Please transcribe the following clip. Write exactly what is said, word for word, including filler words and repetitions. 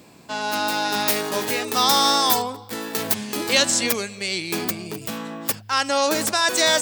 Pokemon, it's you and me. I know it's my destiny.